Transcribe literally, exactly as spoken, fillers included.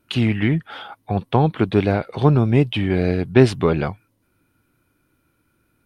qui eut lieu en temple de la renommée du baseball.